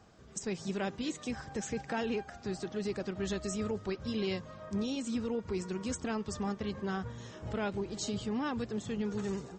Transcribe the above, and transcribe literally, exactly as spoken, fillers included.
своих европейских, так сказать, коллег, то есть от людей, которые приезжают из Европы или не из Европы, из других стран посмотреть на Прагу и Чехию. Мы об этом сегодня будем